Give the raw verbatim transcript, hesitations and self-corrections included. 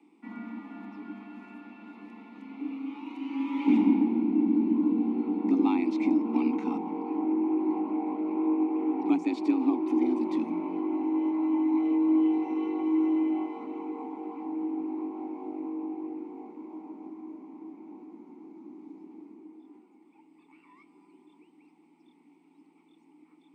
The lions killed one cub, but there's still hope for the other two.